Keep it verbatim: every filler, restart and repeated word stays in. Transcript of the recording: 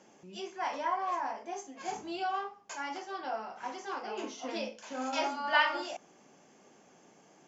it's like ya lah, that's that's me lor. I just wanna I just wanna okay as bluntly